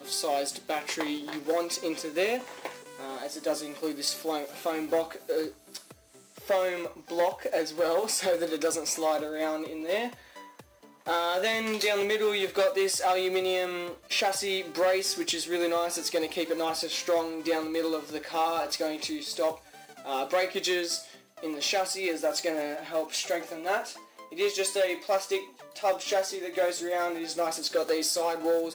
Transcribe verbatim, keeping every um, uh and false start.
sized battery you want into there, uh, as it does include this foam block, uh, foam block as well, so that it doesn't slide around in there. Uh, then down the middle you've got this aluminium chassis brace, which is really nice. It's going to keep it nice and strong down the middle of the car. It's going to stop uh, breakages in the chassis, as that's going to help strengthen that. It is just a plastic tub chassis that goes around. It is nice. It's got these sidewalls